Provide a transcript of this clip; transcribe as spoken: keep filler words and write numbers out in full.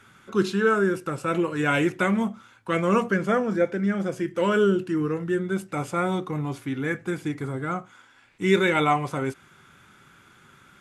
cuchillo a destazarlo. Y ahí estamos. Cuando no lo pensamos, ya teníamos así todo el tiburón bien destazado con los filetes y que sacaba. Y regalábamos a veces.